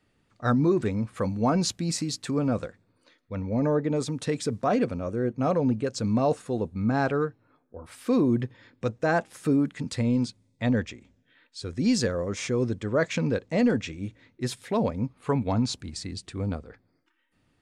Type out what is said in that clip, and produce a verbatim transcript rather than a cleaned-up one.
are moving from one species to another. When one organism takes a bite of another, it not only gets a mouthful of matter or food, but that food contains energy. So these arrows show the direction that energy is flowing from one species to another.